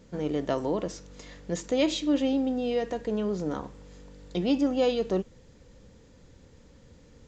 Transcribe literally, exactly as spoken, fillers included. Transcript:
или Долорес. Настоящего же имени ее я так и не узнал. Видел я ее только